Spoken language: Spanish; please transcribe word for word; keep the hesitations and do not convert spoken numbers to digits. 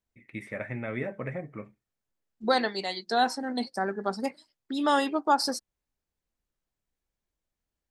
que hicieras en Navidad, por ejemplo. Bueno, mira, yo te voy a ser honesta. Lo que pasa es que mi mamá y mi papá se